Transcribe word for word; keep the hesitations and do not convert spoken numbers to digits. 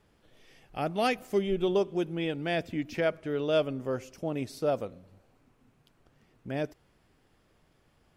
I'd like for you to look with me in Matthew chapter eleven, verse twenty-seven. Matthew